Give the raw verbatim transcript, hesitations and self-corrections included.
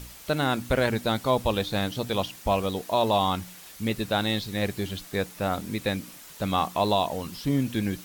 Tänään perehdytään kaupalliseen sotilaspalvelualaan. Mietitään ensin erityisesti, että miten tämä ala on syntynyt